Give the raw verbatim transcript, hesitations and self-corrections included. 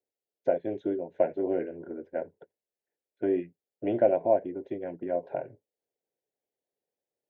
展现出一种反社会人格这样，所以敏感的话题都尽量不要谈。